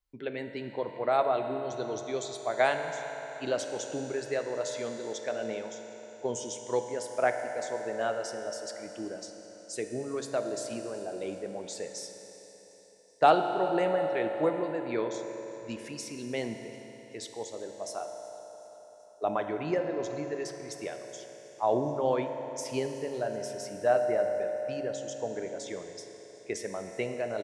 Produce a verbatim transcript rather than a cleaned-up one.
Simplemente incorporaba algunos de los dioses paganos y las costumbres de adoración de los cananeos con sus propias prácticas ordenadas en las Escrituras, según lo establecido en la ley de Moisés. Tal problema entre el pueblo de Dios difícilmente es cosa del pasado. La mayoría de los líderes cristianos aún hoy sienten la necesidad de advertir a sus congregaciones que se mantengan al